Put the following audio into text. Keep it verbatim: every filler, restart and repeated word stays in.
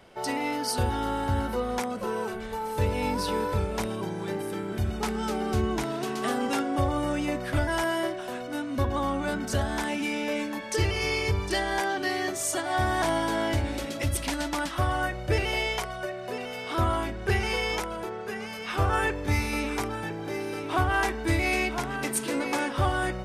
Deserve all the things you're going through, and the more you cry, the more I'm dying deep down inside. It's killing my heartbeat, heartbeat, heartbeat, heartbeat. It's killing my heart.